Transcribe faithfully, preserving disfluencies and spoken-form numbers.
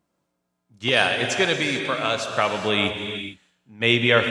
Yeah, it's going to be for us probably maybe our